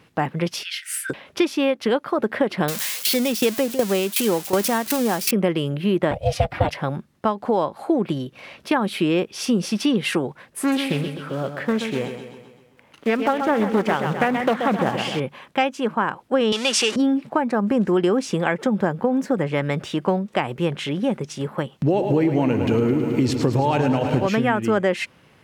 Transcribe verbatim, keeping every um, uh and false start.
百分之七十四。这些折扣的课程是那些被列为具有国家重要性的领域的一些课程，包括护理、教学、信息技术、咨询和科学。联邦教育部长丹特汉表示，该计划为那些因冠状病毒流行而中断工作的人们提供改变职业的机会。我们要做的是